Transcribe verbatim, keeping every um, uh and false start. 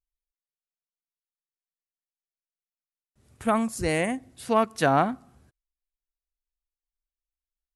프랑스의 수학자